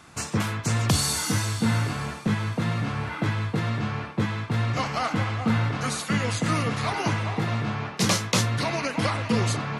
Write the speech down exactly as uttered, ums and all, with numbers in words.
This feels good. Come on. Come on and clap those.